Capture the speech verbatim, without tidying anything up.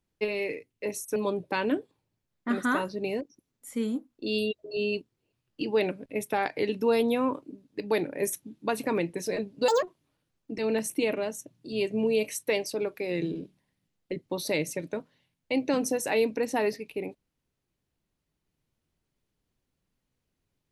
eh, es en Montana, en Ajá, Estados Unidos. sí, Y, y- y bueno, está el dueño, bueno, es básicamente es el dueño de unas tierras y es muy extenso lo que él, él posee, ¿cierto? Entonces hay empresarios que quieren